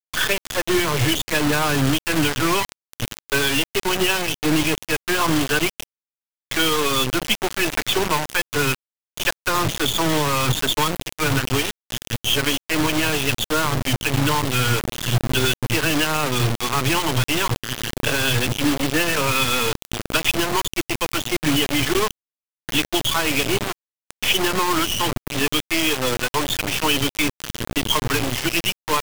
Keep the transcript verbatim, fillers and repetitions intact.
très très dur jusqu'à il y a une huitaine de jours. Euh, les témoignages des négociateurs nous indiquent que euh, depuis qu'on fait les actions, bah, en fait, euh, certains se sont, euh, se sont un petit peu amadoués. J'avais le témoignage hier soir du président de, de Terena euh, Braviande, on va dire, euh, qui nous disait euh, bah, finalement ce qui n'était pas possible il y a huit jours, les contrats Egalim, finalement le son qu'ils évoquaient, euh, la grande distribution évoquait des problèmes juridiques pour